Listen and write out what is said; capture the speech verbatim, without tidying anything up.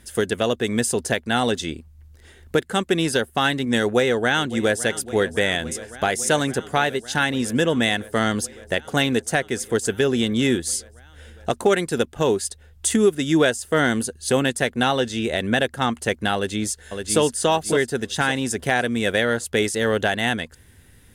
for developing missile technology. But companies are finding their way around U S export bans by selling to private Chinese middleman firms that claim the tech is for civilian use. According to the Post, two of the U S firms, Zona Technology and Metacomp Technologies, sold software to the Chinese Academy of Aerospace Aerodynamics.